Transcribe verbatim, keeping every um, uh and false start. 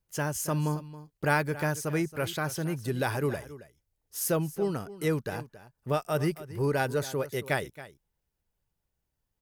चाससम्म प्रागका सबै प्रशासनिक जिल्लाहरूलाई सम्पूर्ण एउटा वा अधिक भूराजस्व एकाइ